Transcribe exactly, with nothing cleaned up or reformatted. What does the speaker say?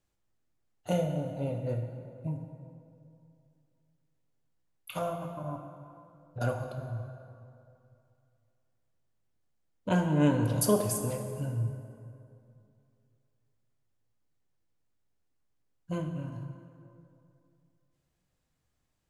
ええ、ええ、ええ。うん。ああ、なるほど。うんうん、そうですね。うん。うんうん。